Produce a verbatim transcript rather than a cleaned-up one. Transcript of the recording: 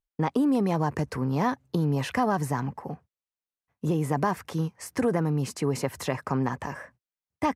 Na imię miała Petunia i mieszkała w zamku. Jej zabawki z trudem mieściły się w trzech komnatach. Tak